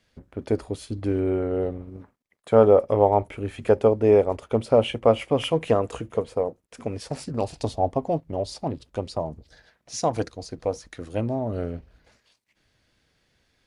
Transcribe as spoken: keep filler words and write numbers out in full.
Peut-être aussi de, tu vois, là, avoir un purificateur d'air, un truc comme ça, je sais pas, je pense, je sens qu'il y a un truc comme ça. Parce qu'on est sensible, en fait, on s'en rend pas compte, mais on sent les trucs comme ça, hein. C'est ça, en fait, qu'on sait pas, c'est que vraiment, euh,